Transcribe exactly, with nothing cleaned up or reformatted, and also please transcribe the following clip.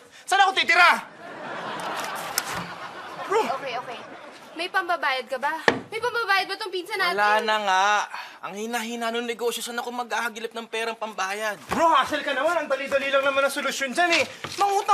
Saan ako titira? Bro! Okay, okay. May pambabayad ka ba? May pambabayad ba tong pinsan natin? Wala na nga. Ang hina-hina nung negosyo, saan ako mag-ahagilip ng perang pambayad? Bro, hassle ka naman. Ang dali-dali lang naman ang solusyon dyan eh. Mangutang